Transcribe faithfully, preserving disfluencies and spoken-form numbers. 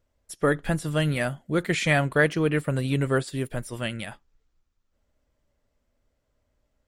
In Pittsburgh, Pennsylvania, Wickersham graduated from the University of Pennsylvania.